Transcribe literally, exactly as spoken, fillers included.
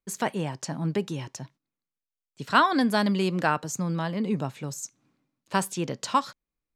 es verehrte und begehrte. Die Frauen in seinem Leben gab es nun mal in Überfluss. Fast jede Tochter